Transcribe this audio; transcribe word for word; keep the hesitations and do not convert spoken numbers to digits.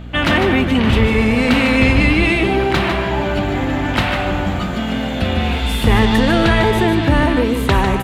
American dream. Satellites and parasites.